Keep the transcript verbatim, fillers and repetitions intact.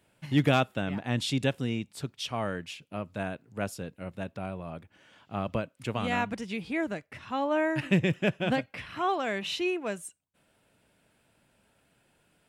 You got them. Yeah. And she definitely took charge of that recit, or of that dialogue. Uh, but Giovanna. Yeah, but did you hear the color? The color. She was...